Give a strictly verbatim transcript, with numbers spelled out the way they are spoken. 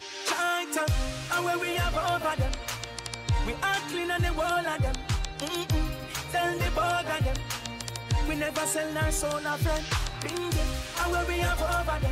China, and where we have over them. We are clean on the wall of them. Mm-mm. Tell the bug of them. We never sell our soul, our friend. Bing it, and where we have over them.